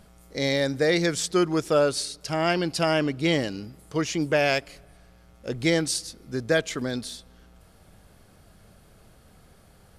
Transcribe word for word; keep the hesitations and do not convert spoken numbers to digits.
And they have stood with us time and time again, pushing back against the detriments